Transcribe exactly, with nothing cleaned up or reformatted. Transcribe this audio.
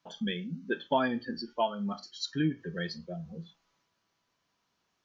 mean that biointensive farming must exclude the raising of animals.